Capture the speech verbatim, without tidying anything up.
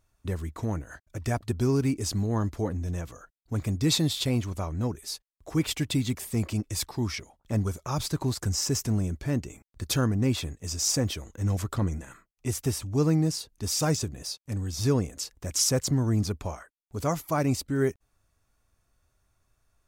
At every corner, adaptability is more important than ever. When conditions change without notice, quick strategic thinking is crucial. And with obstacles consistently impending, determination is essential in overcoming them. It's this willingness, decisiveness, and resilience that sets Marines apart. With our fighting spirit,